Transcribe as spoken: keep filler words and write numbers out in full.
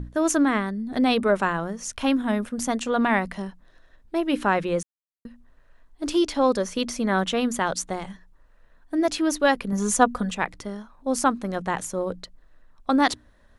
There was a man, a neighbour of ours, came home from Central America, maybe five years ago, and he told us he'd seen our James out there, and that he was working as a subcontractor, or something of that sort, on that